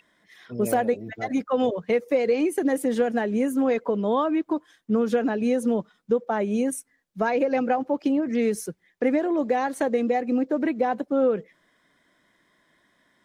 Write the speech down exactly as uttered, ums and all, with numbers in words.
O Sardenberg é, como referência nesse jornalismo econômico, no jornalismo do país, vai relembrar um pouquinho disso. Em primeiro lugar, Sardenberg, muito obrigada por